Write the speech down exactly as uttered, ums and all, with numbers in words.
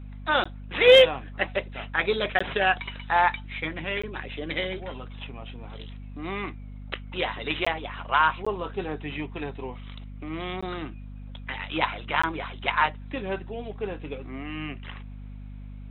اه زين. اقول لك هسه آه شنهي مع شنهي. والله تمشي مع شنهي حبيبي. امم يا هلجة يا حراح. والله كلها تجي وكلها تروح. امم يا هالقام يا هالقعد. كلها تقوم وكلها تقعد. امم